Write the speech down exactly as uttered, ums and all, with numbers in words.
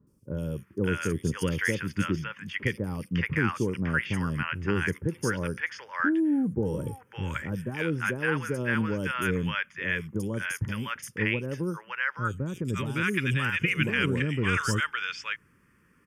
uh, illustration uh, illustration stuff, stuff, stuff that you could pick out in a pretty out short amount of time. Whereas the pixel art, the pixel art, ooh boy, ooh boy. Uh, that, yeah, was, that, that was done that was what done in what, uh, uh, deluxe, uh, paint deluxe paint or whatever. Or whatever. Oh, back in the day, oh, I didn't even have. I didn't even have. I remember this. Like.